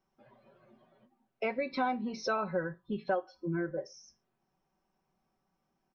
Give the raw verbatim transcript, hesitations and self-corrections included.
Every time he saw her he felt nervous.